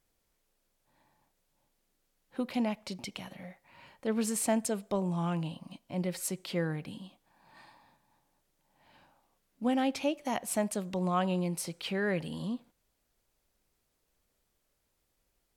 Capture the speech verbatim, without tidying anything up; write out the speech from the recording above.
who connected together. There was a sense of belonging and of security. When I take that sense of belonging and security